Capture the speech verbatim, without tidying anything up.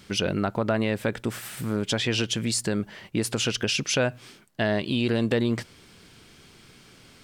że nakładanie efektów w czasie rzeczywistym jest troszeczkę szybsze i rendering